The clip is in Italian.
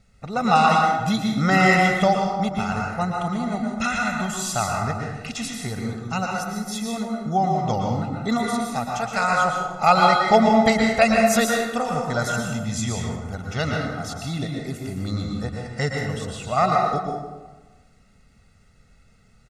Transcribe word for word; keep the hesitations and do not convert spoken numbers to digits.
Parla mai di merito. Mi pare quantomeno paradossale che ci si fermi alla distinzione uomo-donna e non si faccia caso alle competenze. Trovo che la suddivisione per genere maschile e femminile, eterosessuale o